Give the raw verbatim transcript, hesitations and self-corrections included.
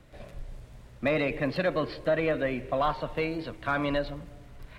made a considerable study of the philosophies of communism,